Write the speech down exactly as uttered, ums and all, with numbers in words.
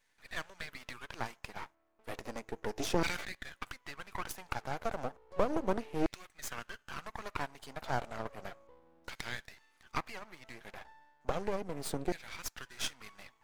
හැමෝම මේ වීඩියෝ එකට ලයික් කරා. වැඩි දෙනෙක්ගේ ප්‍රතිචාරයක් එක්ක අපි දෙවෙනි කොටසෙන් කතා කරමු. බලමු මොන හේතුවක් නිසාද තනකොළ කන්නේ කියන කාරණාව ගැන. කතා ඇති. අපි යමු වීඩියෝ එකට. බලමු අය මිනිස්සුන්ගේ රහස් ප්‍රදේශෙ